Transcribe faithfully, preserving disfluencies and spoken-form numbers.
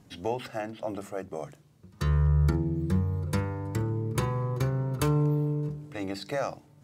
Both hands on the fretboard. Playing a scale.